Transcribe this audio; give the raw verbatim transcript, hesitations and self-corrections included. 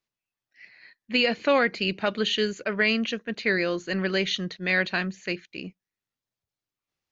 The Authority publishes a range of materials in relation to maritime safety.